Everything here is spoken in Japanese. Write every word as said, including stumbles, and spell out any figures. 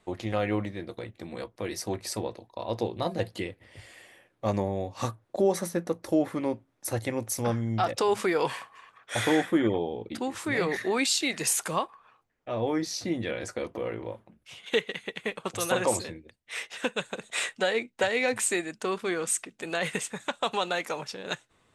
沖縄料理店とか行ってもやっぱりソーキそばとか、あとなんだっけ、あの、発酵させた豆腐の酒のつまみみたあ、いな。豆腐よ。あ、豆腐よ、いい豆腐ですね。よ、美味しいですか？あ、美味しいんじゃないですか、やっぱりあれは。へへへ大おっさん人ですね。かもしれない。大、大学生で豆腐よ好きってないです。あんまないかもしれない。